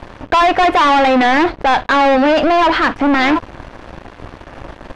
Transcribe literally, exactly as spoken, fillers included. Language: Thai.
ก้อยก้อยจะเอาอะไรนะจะเอาไม่ไม่เอาผักใช่ไหม